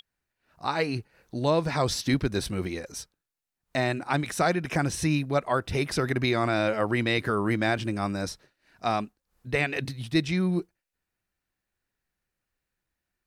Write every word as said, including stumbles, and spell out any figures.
I love how stupid this movie is. And I'm excited to kind of see what our takes are going to be on a, a remake or a reimagining on this. Um, Dan, did, did you...